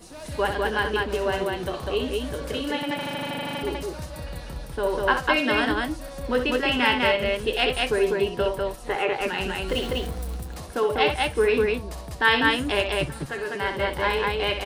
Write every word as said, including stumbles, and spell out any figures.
Squat automatic one to okay? So, three minus two. So, after nun, multiply natin si x squared dito sa x minus three. So, x squared times x, sagot natin ay x